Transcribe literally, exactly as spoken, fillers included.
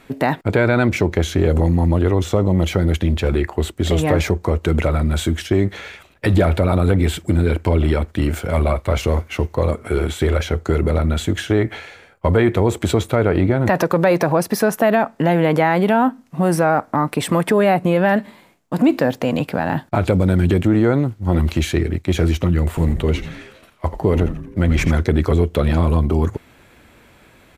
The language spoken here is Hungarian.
Te. Hát erre nem sok esélye van ma Magyarországon, mert sajnos nincs elég hospice-osztály, sokkal többre lenne szükség. Egyáltalán az egész úgynevezett palliatív ellátásra sokkal szélesebb körbe lenne szükség. Ha bejut a hospice-osztályra, igen. Tehát akkor bejut a hospice-osztályra, leül egy ágyra, hozza a kis motyóját nyilván, ott mi történik vele? Általában nem egyedül jön, hanem kísérik, és ez is nagyon fontos. Akkor megismerkedik az ottani állandó orvos.